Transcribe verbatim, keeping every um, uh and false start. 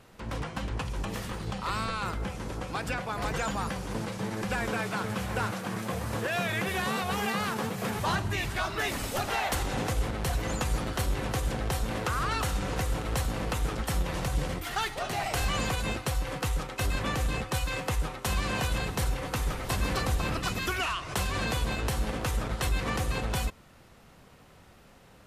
மச்சாப்பா மச்சாப்பா இதா இதா இதா இதா ஏய் ரெடிடா வாடா பாத்தி கம்மிங் ஓகே ஆ ஓகே